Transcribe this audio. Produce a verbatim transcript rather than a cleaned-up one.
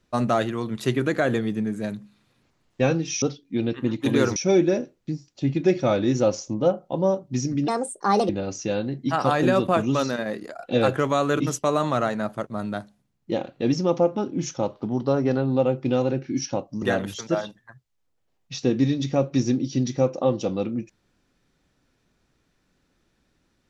Ben dahil oldum. Çekirdek aile miydiniz yani? Yani şu Hı hı. yönetmelik olayı. Biliyorum. Şöyle biz çekirdek aileyiz aslında ama bizim Binamız aile binası yani. İlk Ha, katta aile biz otururuz. apartmanı. Evet. Akrabalarınız İlk, falan var aynı apartmanda. ya, ya bizim apartman üç katlı. Burada genel olarak binalar hep üç katlı Gelmiştim daha önce. gelmiştir. İşte birinci kat bizim, ikinci kat amcamların,